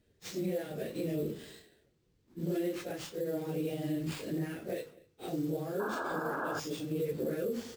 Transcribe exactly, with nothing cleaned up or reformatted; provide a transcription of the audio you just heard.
Yeah, but, you know, when it's best for your audience and that, but a large part of social media growth